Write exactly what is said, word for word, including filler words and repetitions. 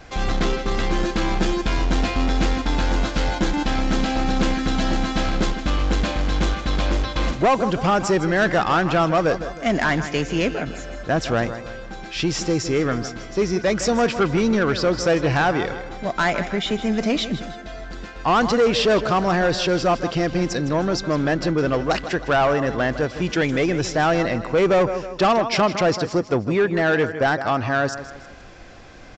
Welcome to Pod Save America. I'm John Lovett. And I'm Stacey Abrams. That's right. She's Stacey Abrams. Stacey, thanks so much for being here. We're so excited to have you. Well, I appreciate the invitation. On today's show, Kamala Harris shows off the campaign's enormous momentum with an electric rally in Atlanta featuring Megan Thee Stallion and Quavo. Donald Trump tries to flip the weird narrative back on Harris.